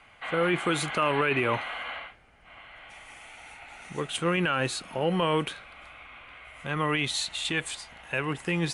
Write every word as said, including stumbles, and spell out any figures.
Very versatile radio. Works very nice. All mode. Memories, shift, everything is